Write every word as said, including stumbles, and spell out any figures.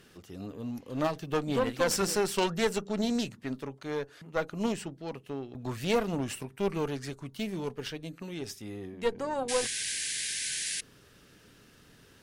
În, în, în alte domenii, Domnul ca să se soldeze cu nimic, pentru că dacă nu-i suportul guvernului, structurilor executive, ori președinte nu este... De două ori...